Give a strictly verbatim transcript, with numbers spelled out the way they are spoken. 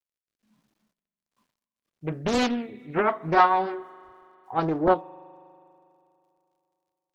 The beam dropped down on the walk.